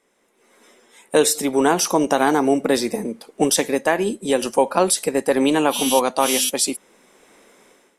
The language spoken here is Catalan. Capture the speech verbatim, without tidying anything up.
Els tribunals comptaran amb un president, un secretari i els vocals que determina la convocatòria específica.